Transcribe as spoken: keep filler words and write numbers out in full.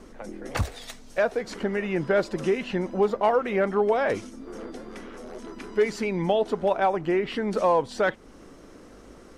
country. Ethics Committee investigation was already underway, facing multiple allegations of sex.